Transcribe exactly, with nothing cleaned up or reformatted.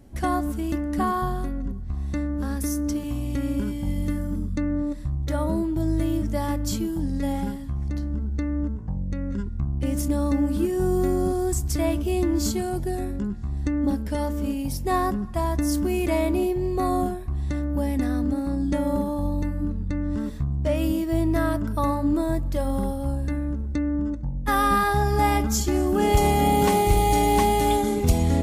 coffee cup, I still don't believe that you left. It's no use taking sugar, my coffee's not that sweet anymore. When I'm alone, baby, knock on my door. I'll let you in.